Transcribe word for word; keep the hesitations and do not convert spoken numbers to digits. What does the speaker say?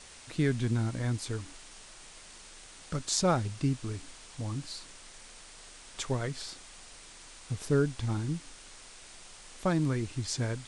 Kiyo did not answer, but sighed deeply, once, twice, a third time. Finally he said,